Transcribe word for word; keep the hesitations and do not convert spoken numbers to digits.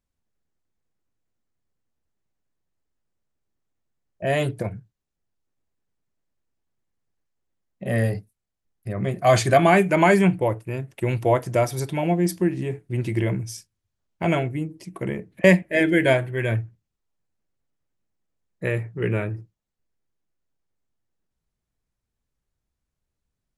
É, então. É, realmente. Acho que dá mais, dá mais de um pote, né? Porque um pote dá se você tomar uma vez por dia, vinte gramas. Ah, não, vinte quarenta. É, é verdade, verdade. É verdade.